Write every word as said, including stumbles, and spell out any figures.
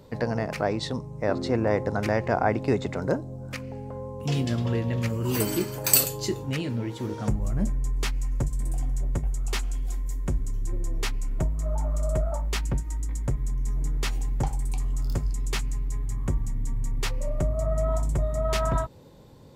ഇട്ടങ്ങനെ റൈസും ഇറച്ചിയെല്ലാം ആയിട്ട് നല്ലതായിട്ട് അടുക്കി വെച്ചിട്ടുണ്ട്. ഇനി നമ്മൾ ഇതിൻ്റെ മുകളിലേക്ക് കുറച്ച് നെയ്യ് ഒന്ന് ഒഴിച്ചു കൊടുക്കാൻ പോവാണ്.